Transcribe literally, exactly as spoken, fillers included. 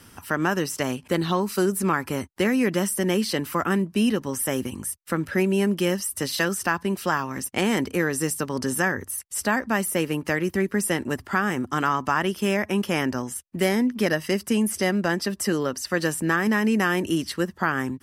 For Mother's Day, then Whole Foods Market. They're your destination for unbeatable savings. From premium gifts to show-stopping flowers and irresistible desserts. Start by saving thirty-three percent with Prime on all body care and candles. Then get a fifteen-stem bunch of tulips for just nine ninety-nine each with Prime.